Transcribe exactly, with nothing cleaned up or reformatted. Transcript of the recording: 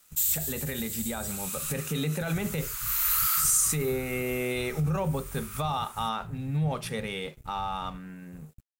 cioè le tre leggi di Asimov, perché letteralmente se un robot va a nuocere a,